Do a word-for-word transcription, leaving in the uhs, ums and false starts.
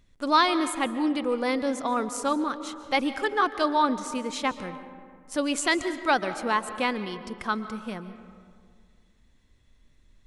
The lioness had wounded Orlando's arm so much that he could not go on to see the shepherd, so he sent his brother to ask Ganymede to come to him.